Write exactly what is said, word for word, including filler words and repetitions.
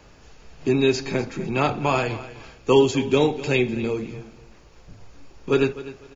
in this country, not by those who don't claim to know you, but